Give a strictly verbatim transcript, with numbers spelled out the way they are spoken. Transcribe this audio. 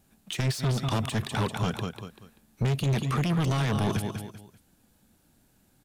JSON object output, making it pretty reliable if